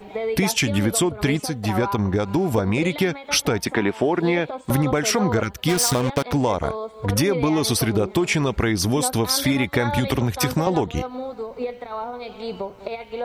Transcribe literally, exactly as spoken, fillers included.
В тысяча девятьсот тридцать девятом году в Америке, штате Калифорния, в небольшом городке Санта-Клара, где было сосредоточено производство в сфере компьютерных технологий.